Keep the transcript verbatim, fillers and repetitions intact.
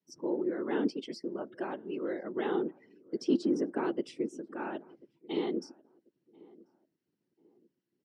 school. We were around teachers who loved God. We were around the teachings of God, the truths of God. And